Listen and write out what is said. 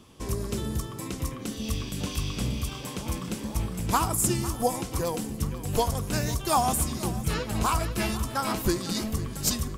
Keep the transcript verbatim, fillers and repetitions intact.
I see one girl for Lagos, I did not pay.